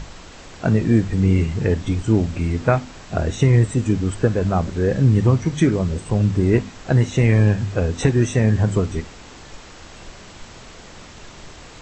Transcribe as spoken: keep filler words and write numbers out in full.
아니 우피미 직조기다 신윤 시주도 스탠드 나브제 니동 축지로는 송대 아니 신윤 체류 신윤 한조지